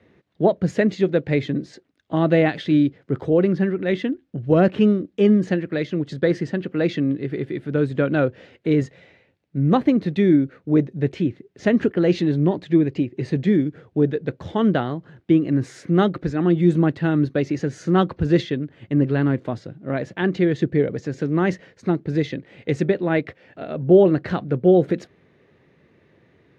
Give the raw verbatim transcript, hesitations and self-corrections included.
What percentage of their patients are they actually recording central regulation, working in central regulation, which is basically central regulation, if, if, if for those who don't know, is nothing to do with the teeth. Central regulation is not to do with the teeth. It's to do with the condyle being in a snug position. I'm going to use my terms basically. It's a snug position in the glenoid fossa. Right? It's anterior superior. It's just a nice snug position. It's a bit like a ball in a cup. The ball fits